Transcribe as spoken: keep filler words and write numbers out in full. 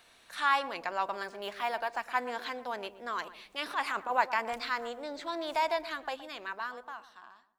ไข้เหมือนกับเรากำลังจะมีไข้แล้วก็จะคันเนื้อคันตัวนิดหน่อยงั้นขอถามประวัติการเดินทางนิดนึงช่วงนี้ได้เดินทางไปที่ไหนมาบ้างหรือเปล่าคะ